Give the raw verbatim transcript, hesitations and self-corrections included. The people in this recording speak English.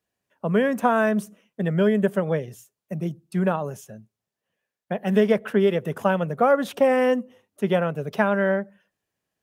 a million times in a million different ways, and they do not listen. Right? And they get creative. They climb on the garbage can to get onto the counter.